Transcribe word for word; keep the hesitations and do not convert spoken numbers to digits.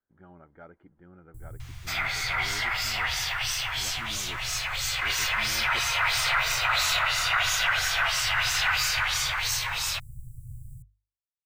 going. I've got to keep doing it. I've got to keep doing it. Let me know that